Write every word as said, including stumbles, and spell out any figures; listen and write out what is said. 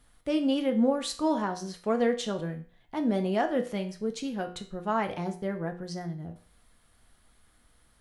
They needed more schoolhouses for their children and many other things which he hoped to provide as their representative.